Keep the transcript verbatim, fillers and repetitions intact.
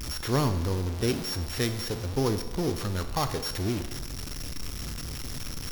droned over the dates and figs that the boys pulled from their pockets to eat.